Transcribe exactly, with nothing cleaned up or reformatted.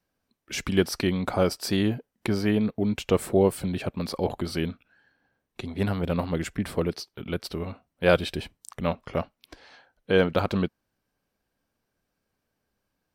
Spiel jetzt gegen K S C gesehen und davor, finde ich, hat man es auch gesehen. Gegen wen haben wir da nochmal gespielt vor letz- letzte Woche? Ja, richtig, genau, klar. Äh, da hatte mit